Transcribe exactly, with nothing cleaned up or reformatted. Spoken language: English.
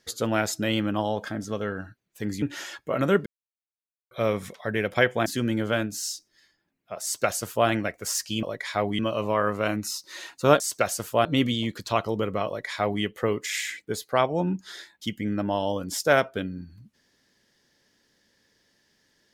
first and last name and all kinds of other things. But another bit of our data pipeline, consuming events, uh, specifying like the schema, like how we of our events. So that specify, maybe you could talk a little bit about like how we approach this problem, keeping them all in step and